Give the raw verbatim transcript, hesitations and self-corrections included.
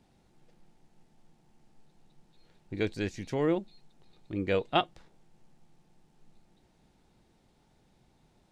We go to the tutorial. We can go up.